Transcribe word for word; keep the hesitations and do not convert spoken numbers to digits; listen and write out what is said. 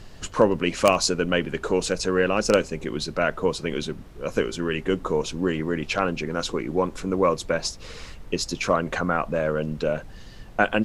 was probably faster than maybe the course setter realised. I don't think it was a bad course. I think it was a I think it was a really good course, really really challenging, and that's what you want from the world's best, is to try and come out there and uh, and